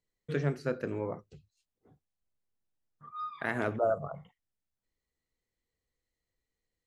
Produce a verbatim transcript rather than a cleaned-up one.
ottocentosette nuova. È una bella macchina.